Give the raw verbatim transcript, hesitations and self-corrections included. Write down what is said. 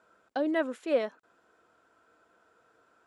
Oh, never fear.